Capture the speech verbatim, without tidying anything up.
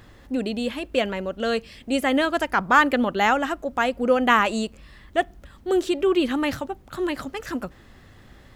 อยู่ดีๆให้เปลี่ยนใหม่หมดเลยดีไซเนอร์ก็จะกลับบ้านกันหมดแล้วแล้วถ้ากูไปกูโดนด่าอีกแล้วมึงคิดดูดิทำไมเขาแบบทำไมเขาแม่งทำกับ